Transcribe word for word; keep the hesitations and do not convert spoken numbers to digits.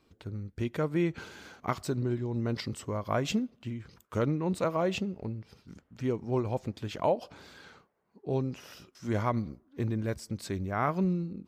dem P K W achtzehn Millionen Menschen zu erreichen. Die können uns erreichen und wir wohl hoffentlich auch. Und wir haben in den letzten zehn Jahren